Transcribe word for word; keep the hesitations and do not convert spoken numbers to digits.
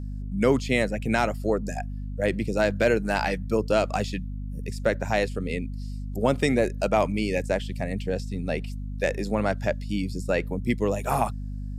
no chance. I cannot afford that, right? Because I have better than that. I've built up. I should expect the highest from me. And one thing that about me that's actually kind of interesting, like that is one of my pet peeves, is like when people are like, oh,